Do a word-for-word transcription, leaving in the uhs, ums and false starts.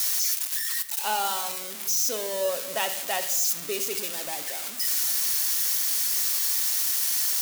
Um, so that, that's basically my background.